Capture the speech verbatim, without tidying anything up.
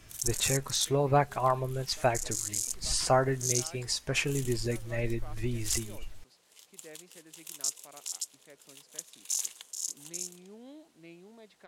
The Czechoslovak Armaments Factory started making specially designated V Z. que devem ser designados para infecções específicas. Nenhum, nenhum medicamento